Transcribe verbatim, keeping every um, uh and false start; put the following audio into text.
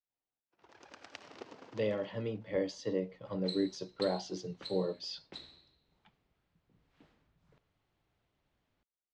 They are hemiparasitic on the roots of grasses and forbs.